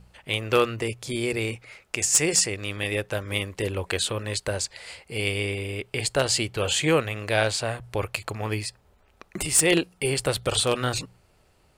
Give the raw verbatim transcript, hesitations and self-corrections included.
en donde quiere que cesen inmediatamente lo que son estas eh, esta situación en Gaza, porque como dice, dice él, estas personas